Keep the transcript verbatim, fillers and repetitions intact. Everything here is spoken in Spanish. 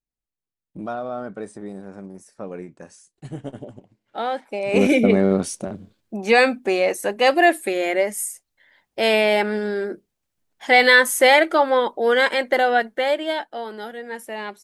Va, va, me parece bien, esas son mis favoritas. Ok. Me gusta, me gusta. Yo empiezo. ¿Qué prefieres? Em, ¿renacer como una enterobacteria o no renacer en